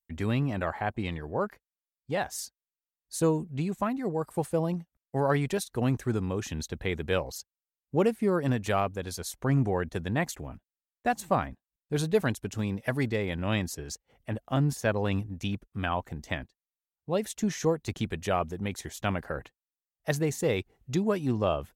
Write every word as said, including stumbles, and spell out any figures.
you're doing and are happy in your work? Yes. So, do you find your work fulfilling, or are you just going through the motions to pay the bills? What if you're in a job that is a springboard to the next one? That's fine. There's a difference between everyday annoyances and unsettling, deep malcontent. Life's too short to keep a job that makes your stomach hurt. As they say, do what you love